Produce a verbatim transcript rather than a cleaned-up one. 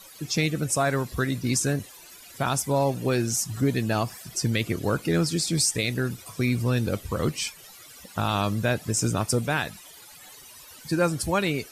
The changeup and slider were pretty decent. Fastball was good enough to make it work, and it was just your standard Cleveland approach. Um, that this is not so bad. twenty twenty,